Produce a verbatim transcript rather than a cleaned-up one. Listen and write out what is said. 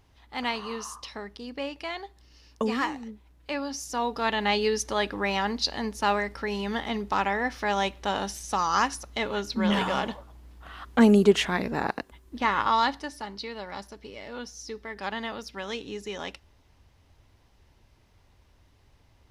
And I used turkey bacon. Oh. Yeah, it was so good. And I used like ranch and sour cream and butter for like the sauce. It was really no. good. I need to try that. Yeah, I'll have to send you the recipe. It was super good and it was really easy. Like